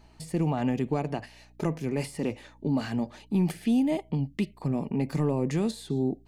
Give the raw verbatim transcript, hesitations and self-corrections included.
l'essere umano e riguarda proprio l'essere umano. Infine un piccolo necrologio su